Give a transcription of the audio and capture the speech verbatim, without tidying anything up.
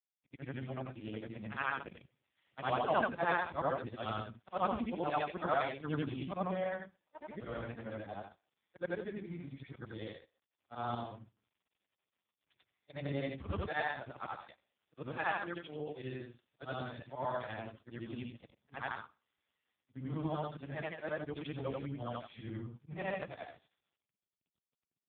有什么问题也跟他happening. I tell them that, um, some people will be right, you're really somewhere, you're going to that. But it's easy to forget. Um, and then put that as an object. So the path ritual is done as far as your releasing. Now, we move on to the next step, which is what we want to manifest.